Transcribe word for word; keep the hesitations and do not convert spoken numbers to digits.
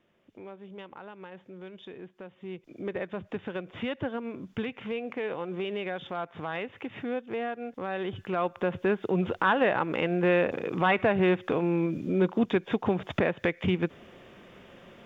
Was ich mir am allermeisten wünsche, ist, dass sie mit etwas differenzierterem Blickwinkel und weniger schwarz-weiß geführt werden, weil ich glaube, dass das uns alle am Ende weiterhilft, um eine gute Zukunftsperspektive zu